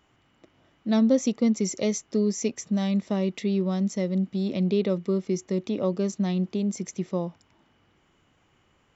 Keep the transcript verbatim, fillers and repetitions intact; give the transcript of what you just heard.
Number Sequence is S two six nine five three one seven P and date of birth is thirty August nineteen sixty four